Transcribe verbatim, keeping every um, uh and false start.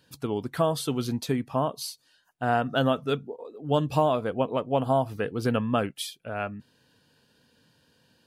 the all. The castle was in two parts, um, and like the one part of it, one, like one half of it, was in a moat. Um,